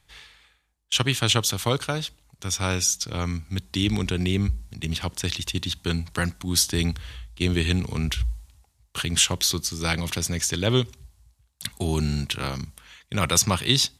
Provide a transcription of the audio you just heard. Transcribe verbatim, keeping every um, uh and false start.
Shopify Shops erfolgreich. Das heißt, ähm, mit dem Unternehmen, in dem ich hauptsächlich tätig bin, Brand Boosting, gehen wir hin und bringen Shops sozusagen auf das nächste Level. Und ähm, genau, das mache ich.